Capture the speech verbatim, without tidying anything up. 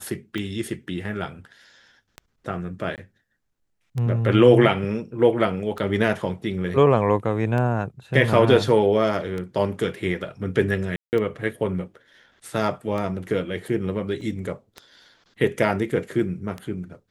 สิบปียี่สิบปีให้หลังตามนั้นไปอืแบบเป็นโลกหลังมโลกหลังโลกาวินาศของจริงเลยโลกหลังโลกาวินาศใช่ไหมแค่เขาจะโชว์ว่าเออตอนเกิดเหตุอ่ะมันเป็นยังไงเพื่อแบบให้คนแบบทราบว่ามันเกิดอะไรขึ้นแล้วแบบได้อินกับเหตุการณ์ที่เกิดขึ้นมากขึ้นครับ